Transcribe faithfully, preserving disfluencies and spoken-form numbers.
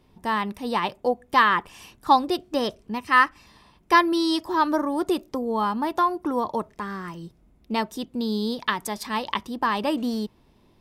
การขยายโอกาสของเด็กๆนะคะการมีความรู้ติดตัวไม่ต้องกลัวอดตายแนวคิดนี้อาจจะใช้อธิบายได้ดี